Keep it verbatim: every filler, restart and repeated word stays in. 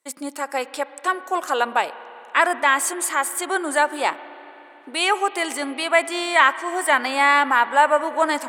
अफिसनि थाखाय खेबथाम कल खालामबाय आरो दासिम सासेबो नुजाफैया। बे ह'टेलजों बेबायदि आखु होजानाया माब्लाबाबो गनायथाव